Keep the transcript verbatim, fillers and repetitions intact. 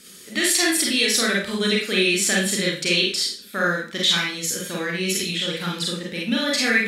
This tends to be a sort of politically sensitive date for the Chinese authorities. It usually comes with a big military